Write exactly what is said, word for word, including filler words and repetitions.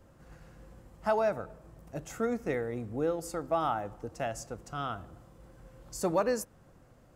However, a true theory will survive the test of time. So what is